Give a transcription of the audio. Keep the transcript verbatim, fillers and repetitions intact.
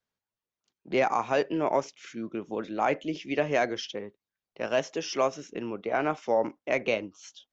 Der erhaltene Ostflügel wurde leidlich wiederhergestellt, der Rest des Schlosses in moderner Form ergänzt.